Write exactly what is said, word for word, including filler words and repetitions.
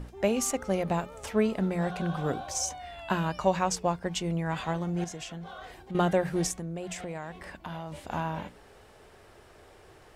Basically about three American groups. Uh, Coalhouse Walker Junior, a Harlem musician, Mother, who's the matriarch of uh,